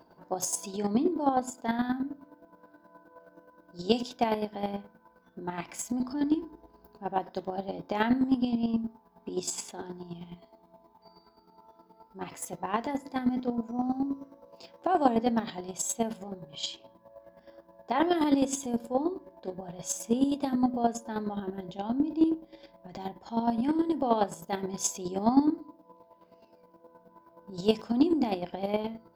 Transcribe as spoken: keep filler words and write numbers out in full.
با سیومین بازدم یک دقیقه مکس میکنیم و بعد دوباره دم میگیریم بیست ثانیه. مکس بعد از دم دوم و وارد مرحله سوم میشیم. در مرحله سوم دوباره سی دم و بازدم با هم انجام میدیم و در پایان بازدم سیوم یک و نیم دقیقه